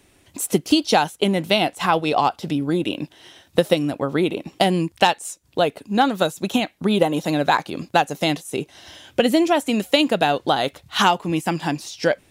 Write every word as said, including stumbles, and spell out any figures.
It's to teach us in advance how we ought to be reading the thing that we're reading. And that's like, none of us, we can't read anything in a vacuum. That's a fantasy. But it's interesting to think about, like, how can we sometimes strip